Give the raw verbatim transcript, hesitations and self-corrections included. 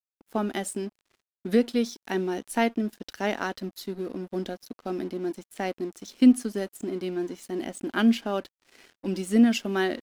vorm Essen wirklich einmal Zeit nimmt für drei Atemzüge, um runterzukommen, indem man sich Zeit nimmt, sich hinzusetzen, indem man sich sein Essen anschaut, um die Sinne schon mal